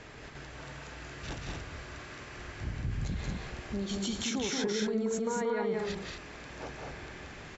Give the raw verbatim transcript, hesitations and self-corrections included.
Не течешь, или мы не знаем.